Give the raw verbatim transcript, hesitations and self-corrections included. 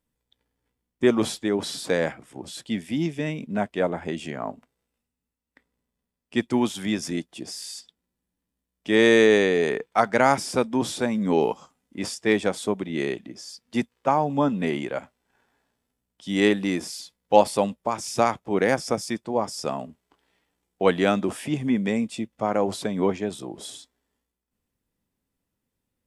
pelos teus servos que vivem naquela região. Que tu os visites, que a graça do Senhor esteja sobre eles, de tal maneira que eles possam passar por essa situação, olhando firmemente para o Senhor Jesus.